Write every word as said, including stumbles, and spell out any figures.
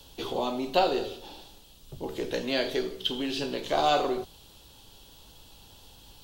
dijo a mitades, porque tenía que subirse en el carro.